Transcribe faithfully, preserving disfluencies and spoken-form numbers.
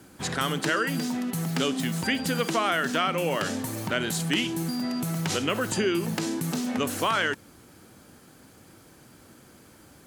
Commentary? Go to feet to the fire dot org. That is feet, the number two, the fire.